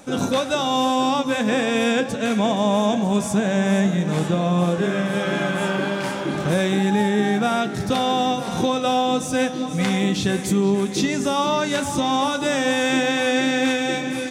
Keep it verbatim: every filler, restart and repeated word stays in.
خدا بهت امام حسین داره، خیلی وقتا خلاصه میشه تو چیزای ساده.